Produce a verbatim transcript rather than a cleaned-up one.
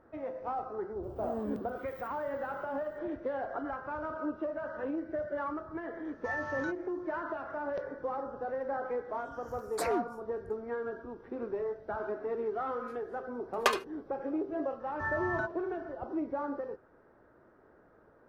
ये खास नहीं होता, बल्कि कहा यह जाता है कि अल्लाह ताला पूछेगा शहीद से क़यामत में कि शहीद तू क्या चाहता है, तो अर्ज करेगा कि पाक परवरदिगार मुझे दुनिया में तू फिर दे ताकि तेरी राह में जख्म खाऊं, तकलीफें बर्दाश्त करूं और फिर मैं अपनी जान तेरे